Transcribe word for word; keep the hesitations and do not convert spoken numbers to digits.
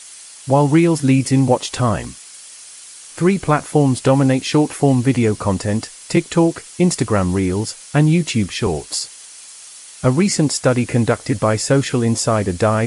while Reels leads in watch time. Three platforms dominate short-form video content: TikTok, Instagram Reels, and YouTube Shorts. A recent study conducted by Social Insider D I